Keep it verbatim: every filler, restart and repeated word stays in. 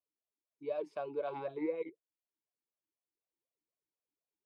यार संग्रहालय